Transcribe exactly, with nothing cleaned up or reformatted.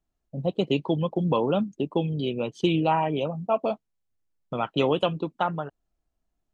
Mình thấy cái thủy cung nó cũng bự lắm, thủy cung gì và Sila gì ở Bangkok á, mà mặc dù ở trong trung tâm mà